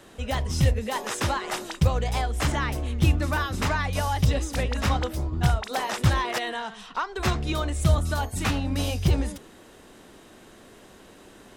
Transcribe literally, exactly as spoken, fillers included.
You got the sugar, got the spice, roll the L tight, keep the rhymes right, yo, I just made this motherfucker up last night, and uh, I'm the rookie on this all-star team, me and Kim is